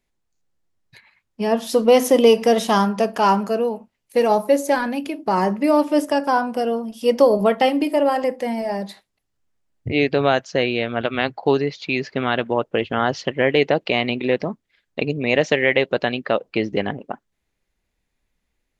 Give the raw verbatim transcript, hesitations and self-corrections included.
यार सुबह से लेकर शाम तक काम करो, फिर ऑफिस से आने के बाद भी ऑफिस का काम करो। ये तो ओवर टाइम भी करवा लेते हैं यार। ये तो बात सही है। मतलब मैं खुद इस चीज के मारे बहुत परेशान हूं। आज सैटरडे था कहने के लिए तो, लेकिन मेरा सैटरडे पता नहीं कब किस दिन आएगा।